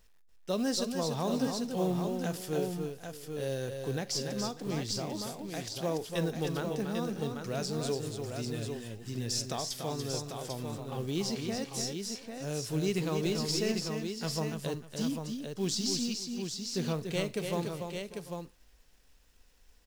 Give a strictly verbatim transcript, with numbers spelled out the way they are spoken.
Dan is het wel handig om even uh, connectie te maken met jezelf. Echt wel in het moment te gaan, in het presence of die, die staat van, van aanwezigheid, uh, volledig aanwezig zijn en van die positie te gaan kijken van